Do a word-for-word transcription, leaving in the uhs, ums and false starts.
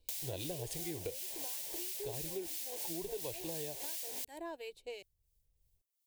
നല്ല ആശങ്കയുണ്ട്. കാര്യങ്ങൾ കൂടുതൽ വഷളായ